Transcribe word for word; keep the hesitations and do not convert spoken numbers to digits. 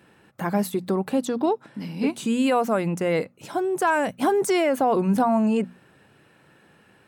나갈 수 있도록 해주고 네. 뒤이어서 이제 현장 현지에서 음성이